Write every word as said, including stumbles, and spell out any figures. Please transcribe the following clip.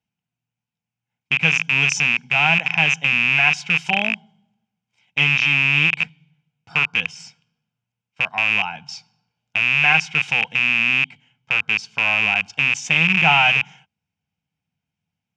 Because, listen, God has a masterful and unique purpose for our lives. A masterful and unique purpose for our lives. And the same God